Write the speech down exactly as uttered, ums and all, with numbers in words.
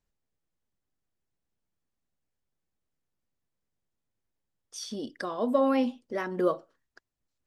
Chỉ có voi làm được.